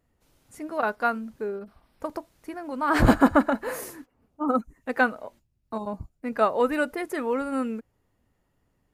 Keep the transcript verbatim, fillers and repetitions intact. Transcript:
친구가 약간 그 톡톡 튀는구나. 약간 어, 어, 그러니까 어디로 튈지 모르는